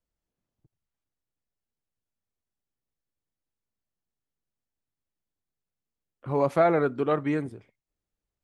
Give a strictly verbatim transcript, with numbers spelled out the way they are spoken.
هو فعلا الدولار بينزل.